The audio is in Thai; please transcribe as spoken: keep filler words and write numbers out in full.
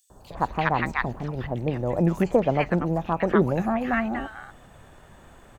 ค่ะทางร้านสองพันหนึ่งแถมหนึ่งเนาะอันนี้พิเศษสำหรับคุณอิงนะคะคนอื่นไม่ให้นะ